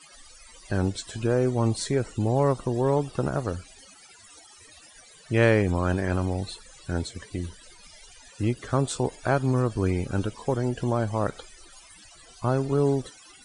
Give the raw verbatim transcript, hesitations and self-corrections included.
and today one seeth more of the world than ever. Yea, mine animals, answered he, ye counsel admirably and according to my heart. I willed